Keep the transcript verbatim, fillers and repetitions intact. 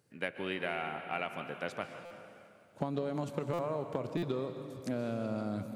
de acudir a, a la fuente. Cuando hemos preparado el partido, eh,